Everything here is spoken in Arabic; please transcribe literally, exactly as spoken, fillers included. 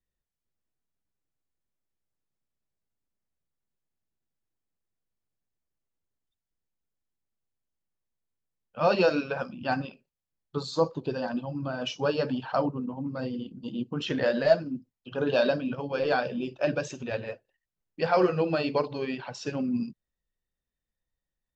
اه يا ال- يعني بالظبط كده. يعني هم شويه بيحاولوا ان هم ي- ما يكونش الاعلام غير الاعلام اللي هو ايه اللي يتقال بس في الاعلام. بيحاولوا ان هم برضه يحسنوا